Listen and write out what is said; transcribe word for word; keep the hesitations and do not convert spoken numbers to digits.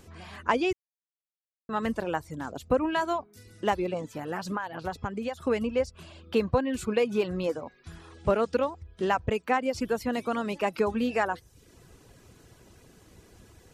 Allí hay extremadamente relacionadas. Por un lado, la violencia, las maras, las pandillas juveniles que imponen su ley y el miedo. Por otro, la precaria situación económica que obliga a la